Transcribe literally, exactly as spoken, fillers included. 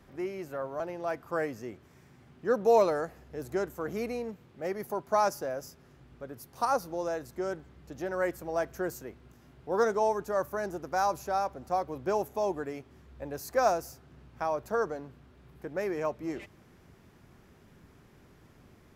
These are running like crazy. Your boiler is good for heating, maybe for process, but it's possible that it's good to generate some electricity. We're going to go over to our friends at the Valve Shop and talk with Bill Fogarty and discuss how a turbine could maybe help you.